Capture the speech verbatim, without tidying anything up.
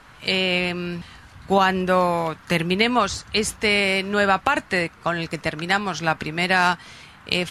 Eh, cuando terminemos esta nueva parte con el que terminamos la primera eh,